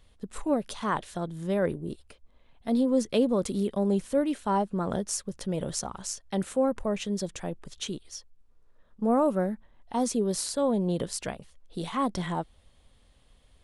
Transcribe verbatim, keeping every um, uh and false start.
The poor cat felt very weak, and he was able to eat only thirty-five mullets with tomato sauce and four portions of tripe with cheese. Moreover, as he was so in need of strength, he had to have